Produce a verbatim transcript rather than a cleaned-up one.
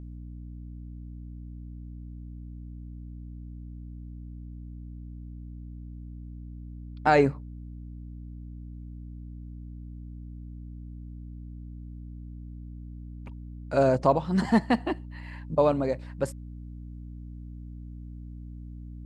ايوه. آه طبعا. هو المجال بس.